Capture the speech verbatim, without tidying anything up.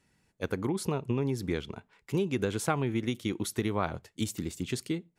Это грустно, но неизбежно. Книги, даже самые великие, устаревают и стилистически,